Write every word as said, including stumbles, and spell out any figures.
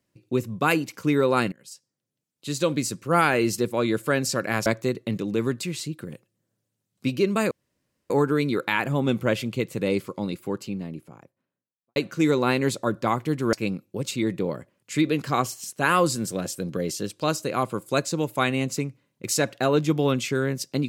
with Byte clear aligners. Just don't be surprised if all your friends start asking and delivered to your secret. Begin by ordering your at-home impression kit today for only fourteen ninety-five. Byte clear aligners are doctor-directing what's to your door. Treatment costs thousands less than braces, plus they offer flexible financing, accept eligible insurance, and you